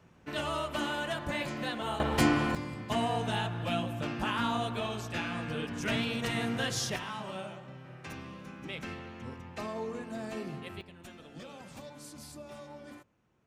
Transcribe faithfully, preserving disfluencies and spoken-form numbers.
Over to pick them up. All that wealth and power goes down the drain in the shower. Mick. Oh, Renee. If you can remember the words.